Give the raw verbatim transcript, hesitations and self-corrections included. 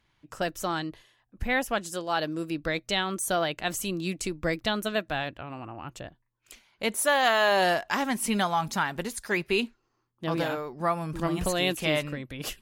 clips on. Paris watches a lot of movie breakdowns, so like I've seen YouTube breakdowns of it, but I don't want to watch it. It's uh, I haven't seen it in a long time, but it's creepy. Oh, Although yeah. Roman Polanski, Roman Polanski can, is creepy.